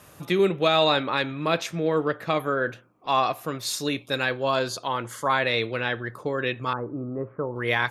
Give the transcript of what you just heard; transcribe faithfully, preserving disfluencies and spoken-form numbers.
Doing well. I'm I'm much more recovered uh, from sleep than I was on Friday when I recorded my initial reaction